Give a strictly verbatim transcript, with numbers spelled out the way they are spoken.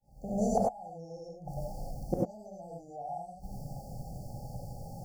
ไม่ได้เลยไม่ได้เลยวะ